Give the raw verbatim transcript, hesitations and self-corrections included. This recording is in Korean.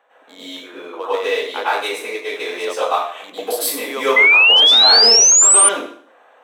이 그 거대 이 악의 세력에 의해서 막 이 목숨의 위협을 받고 하지만 네. 그거는